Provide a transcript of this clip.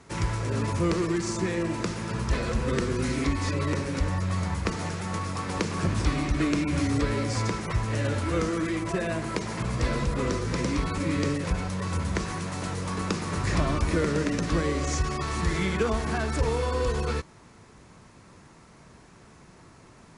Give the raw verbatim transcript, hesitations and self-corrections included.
Every sin, every tear, completely erased, every death, every fear, conquered in grace, freedom has